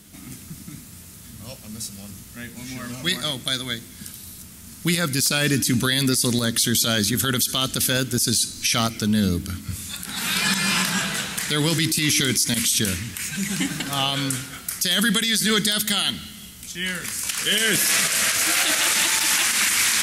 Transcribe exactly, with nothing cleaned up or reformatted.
Oh, I'm missing one. Right, one more. One we, more. Oh, by the way, we have decided to brand this little exercise. You've heard of Spot the Fed? This is Shot the Noob. There will be T-shirts next year. Um, to everybody who's new at DEF CON. Cheers. Cheers.